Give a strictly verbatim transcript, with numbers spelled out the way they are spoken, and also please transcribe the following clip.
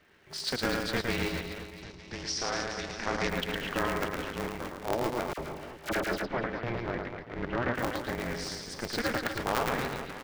All